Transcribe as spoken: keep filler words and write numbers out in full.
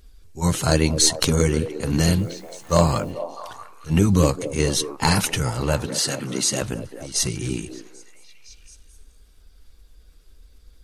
Warfighting, Security, and then Gone. The new book is after eleven seventy-seven B C E.